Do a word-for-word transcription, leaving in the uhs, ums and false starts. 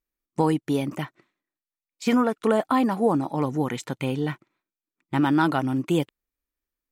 Voi pientä. Sinulle tulee aina huono olo vuoristoteillä. Nämä Naganon tiet